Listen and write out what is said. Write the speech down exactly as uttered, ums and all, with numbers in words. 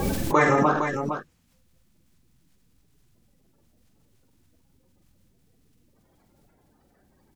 Bueno, ma- bueno, ma-